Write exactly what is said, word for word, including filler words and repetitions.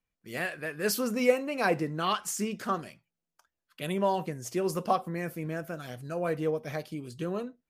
Yeah, th- this was the ending I did not see coming. Evgeny Malkin steals the puck from Anthony Mantha, and I have no idea what the heck he was doing.